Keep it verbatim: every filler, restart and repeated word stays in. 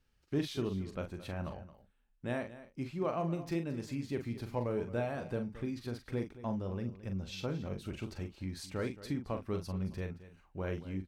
official newsletter channel. Now, if you are on LinkedIn and it's easier for you to follow there, then please just click on the link in the show notes, which will take you straight to Podfluence on LinkedIn, where you